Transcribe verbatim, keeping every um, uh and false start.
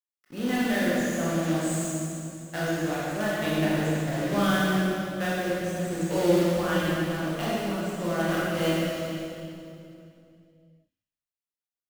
We have nerds telling us as we watch Blackpink that was everyone, Blackpink Christmas is old, flying, you know, everyone's for an outfit.